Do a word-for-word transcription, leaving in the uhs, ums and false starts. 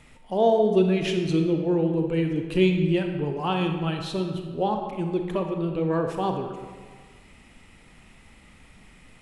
All the nations in the world obey the king, yet will I and my sons walk in the covenant of our father.